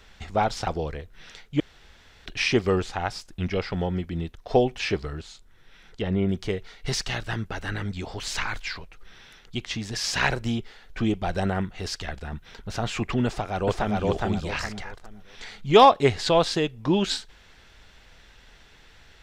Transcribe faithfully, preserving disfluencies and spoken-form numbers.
ور سواره. یا شیورز هست، اینجا شما میبینید cold shivers، یعنی اینی که حس کردم بدنم یهو سرد شد، یک چیز سردی توی بدنم حس کردم، مثلا ستون فقراتم یهو یخ کرد. یا احساس گوس